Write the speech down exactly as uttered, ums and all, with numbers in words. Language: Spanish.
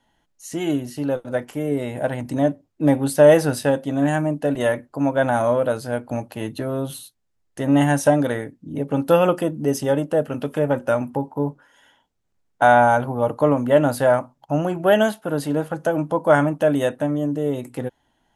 Sí, sí, la verdad que Argentina me gusta eso, o sea, tienen esa mentalidad como ganadora, o sea, como que ellos tienen esa sangre. Y de pronto eso es lo que decía ahorita, de pronto que le faltaba un poco al jugador colombiano, o sea, son muy buenos, pero sí les falta un poco esa mentalidad también de querer.